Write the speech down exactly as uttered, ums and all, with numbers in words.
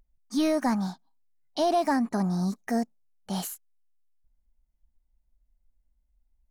優雅にエレガントに行くです。